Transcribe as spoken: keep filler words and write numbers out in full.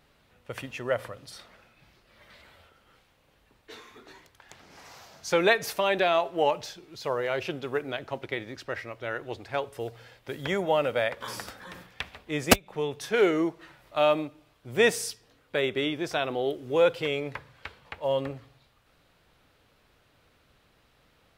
for future reference. So let's find out what, sorry, I shouldn't have written that complicated expression up there. It wasn't helpful, that u one of x is equal to um, this baby, this animal, working on